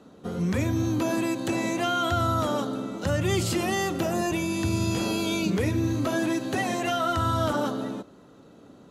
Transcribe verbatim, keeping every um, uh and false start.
मिंबर तेरा अर्शे बरी, मिंबर तेरा।